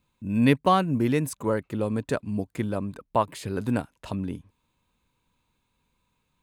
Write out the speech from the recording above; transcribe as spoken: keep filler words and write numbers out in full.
ꯅꯤꯄꯥꯟ million square kilometre ꯃꯨꯛꯀꯤ ꯂꯝ ꯄꯥꯛ ꯁꯜꯂꯗꯨꯅ ꯊꯝꯂꯤ꯫